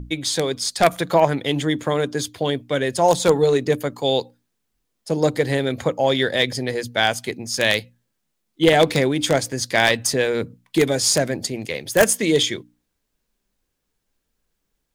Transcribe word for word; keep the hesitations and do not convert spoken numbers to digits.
so it's tough to call him injury prone at this point, but it's also really difficult to look at him and put all your eggs into his basket and say, yeah, okay, we trust this guy to give us seventeen games. That's the issue.